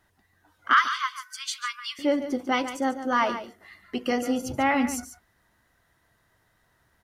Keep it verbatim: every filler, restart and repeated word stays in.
I had to teach my nephew the facts of life because his parents